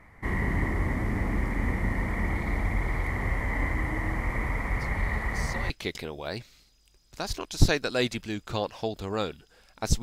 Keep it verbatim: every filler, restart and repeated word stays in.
Sidekick in a way. But that's not to say that Lady Blue can't hold her own.